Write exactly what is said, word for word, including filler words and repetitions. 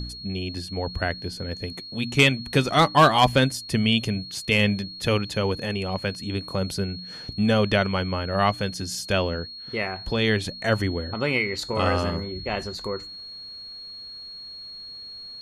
needs more practice, and I think we can, because our, our offense to me can stand toe to toe with any offense, even Clemson. No doubt in my mind, our offense is stellar. Yeah, players everywhere. I'm looking at your scores, um, and you guys have scored